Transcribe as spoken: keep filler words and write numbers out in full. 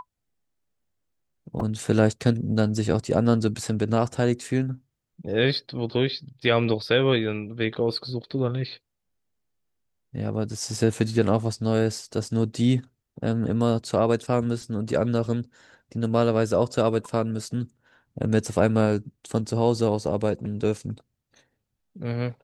Und vielleicht könnten dann sich auch die anderen so ein bisschen benachteiligt fühlen. Echt? Wodurch? Die haben doch selber ihren Weg ausgesucht, oder nicht? Ja, aber das ist ja für die dann auch was Neues, dass nur die ähm, immer zur Arbeit fahren müssen und die anderen, die normalerweise auch zur Arbeit fahren müssen, ähm, jetzt auf einmal von zu Hause aus arbeiten dürfen. Mhm.